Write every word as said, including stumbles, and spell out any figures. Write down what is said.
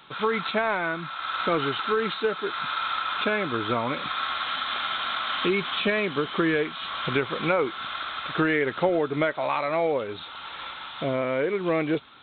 free chime because there's three separate chambers on it. Each chamber creates a different note to create a chord to make a lot of noise. Uh, it'll run just